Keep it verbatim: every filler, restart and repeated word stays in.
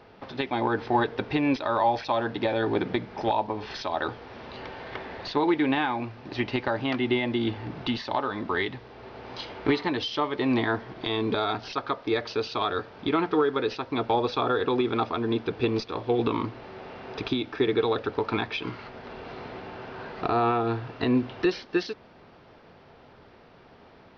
to take my word for it, the pins are all soldered together with a big glob of solder. So what we do now is we take our handy dandy desoldering braid and we just kind of shove it in there and uh, suck up the excess solder. You don't have to worry about it sucking up all the solder, it'll leave enough underneath the pins to hold them to keep, create a good electrical connection. Uh, and this, this is